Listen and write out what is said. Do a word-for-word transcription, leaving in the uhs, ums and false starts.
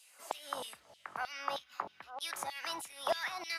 See on me, you turn me to your enemy.